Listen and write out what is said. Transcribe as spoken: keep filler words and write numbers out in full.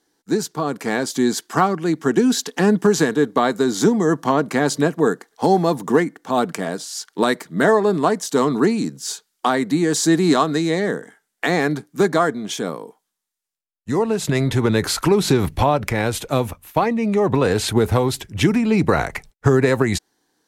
This podcast is proudly produced and presented by the Zoomer Podcast Network, home of great podcasts like Marilyn Lightstone Reads, Idea City on the Air, and The Garden Show. You're listening to an exclusive podcast of Finding Your Bliss with host Judy Liebrack. Heard every